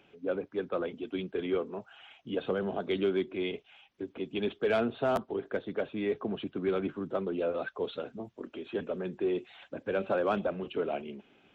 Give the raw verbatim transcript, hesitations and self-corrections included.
ya despierta la inquietud interior, ¿no? Y ya sabemos aquello de que el que tiene esperanza, pues casi casi es como si estuviera disfrutando ya de las cosas, ¿no? Porque ciertamente la esperanza levanta mucho el ánimo.